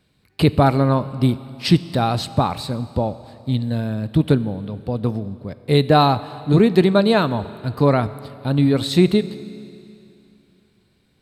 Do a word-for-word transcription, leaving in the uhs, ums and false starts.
che parlano di città sparse un po' in uh, tutto il mondo, un po' dovunque. E da Lou Reed rimaniamo ancora a New York City